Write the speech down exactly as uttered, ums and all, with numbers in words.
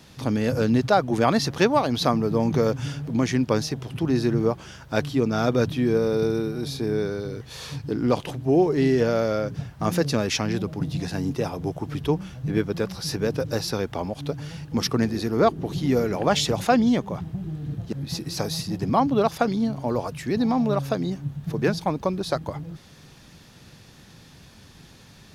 Mais un État à gouverner, c'est prévoir, il me semble. Donc, euh, moi, j'ai une pensée pour tous les éleveurs à qui on a abattu euh, euh, leurs troupeaux. Et euh, en fait, si on avait changé de politique sanitaire beaucoup plus tôt, eh bien, peut-être ces bêtes, elles ne seraient pas mortes. Moi, je connais des éleveurs pour qui euh, leur vache, c'est leur famille, quoi. C'est, ça, c'est des membres de leur famille. On leur a tué des membres de leur famille. Il faut bien se rendre compte de ça, quoi.